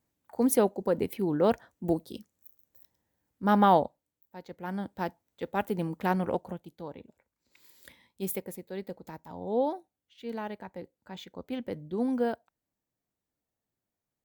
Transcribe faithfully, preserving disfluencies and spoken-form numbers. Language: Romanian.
cum se ocupă de fiul lor, Bucky. Mama O face, plană, face parte din clanul ocrotitorilor. Este căsătorită cu tata O și îl are ca, pe, ca și copil pe Dungă